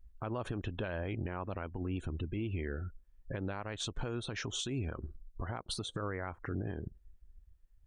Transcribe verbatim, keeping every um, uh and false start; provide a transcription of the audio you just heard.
I love him today, now that I believe him to be here, and that I suppose I shall see him, perhaps this very afternoon.